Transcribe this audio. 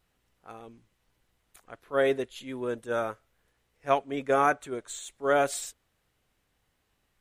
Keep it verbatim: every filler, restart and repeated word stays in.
Um, I pray that you would uh, help me, God, to express